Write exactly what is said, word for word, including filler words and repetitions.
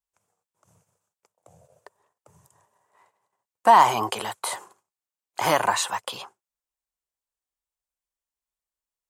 Päähenkilöt. Herrasväki.